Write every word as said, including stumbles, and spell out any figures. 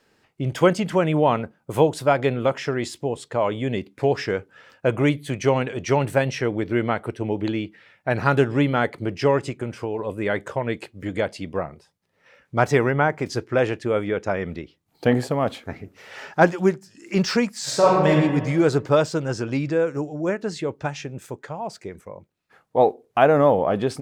In twenty twenty-one, Volkswagen luxury sports car unit Porsche agreed to join a joint venture with Rimac Automobili and handed Rimac majority control of the iconic Bugatti brand. Matteo Rimac, it's a pleasure to have you at I M D. Thank you so much. And we're intrigued to start maybe with you as a person, as a leader. Where does your passion for cars came from? Well, I don't know. I just